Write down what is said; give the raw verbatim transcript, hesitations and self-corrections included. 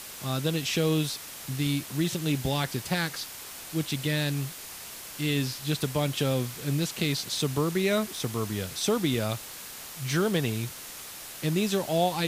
Uh, then it shows the recently blocked attacks, which again is just a bunch of, in this case, Suburbia, Suburbia, Serbia, Germany, and these are all